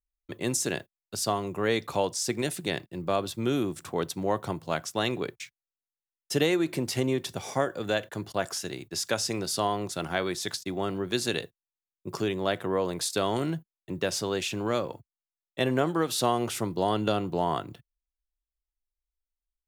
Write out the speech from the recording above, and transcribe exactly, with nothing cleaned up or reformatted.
Incident, a song Gray called significant in Bob's move towards more complex language. Today we continue to the heart of that complexity, discussing the songs on Highway sixty-one Revisited, including Like a Rolling Stone and Desolation Row, and a number of songs from Blonde on Blonde.